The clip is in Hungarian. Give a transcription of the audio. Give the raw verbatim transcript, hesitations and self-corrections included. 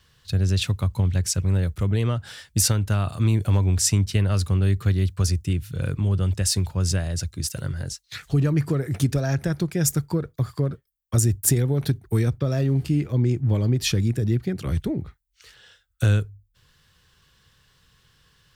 Ez egy sokkal komplexebb, még nagyobb probléma, viszont a, mi a magunk szintjén azt gondoljuk, hogy egy pozitív módon teszünk hozzá ez a küzdelemhez. Hogy amikor kitaláltátok ezt, akkor, akkor az egy cél volt, hogy olyat találjunk ki, ami valamit segít egyébként rajtunk? Ö,